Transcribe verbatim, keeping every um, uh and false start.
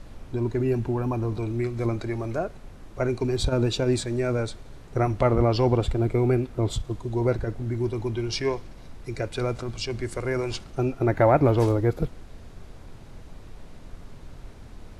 del que havíem programat del dos mil de l'anterior mandat. Varen començar a deixar dissenyades gran part de les obres que en aquell moment el govern que ha vingut a continuació, encapçalat pel professor Pi Ferrer, han acabat les obres aquestes.